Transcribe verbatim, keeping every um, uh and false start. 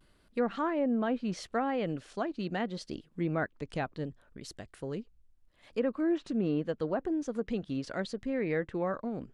"Your high and mighty, spry and flighty Majesty," remarked the captain respectfully, "it occurs to me that the weapons of the Pinkies are superior to our own.